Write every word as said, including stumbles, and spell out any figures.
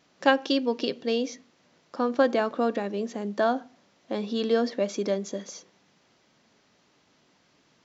Kaki Bukit Place ComfortDelGro Driving Centre and Helios Residences